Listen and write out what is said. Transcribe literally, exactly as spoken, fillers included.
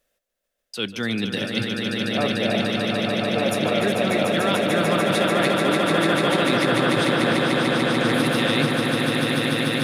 So during the day. Okay. That's you're, you're, right. You're one hundred percent right.